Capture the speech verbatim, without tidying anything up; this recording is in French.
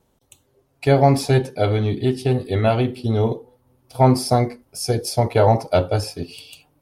quarante-sept avenue Etienne et Marie Pinault, trente-cinq, sept cent quarante à Pacé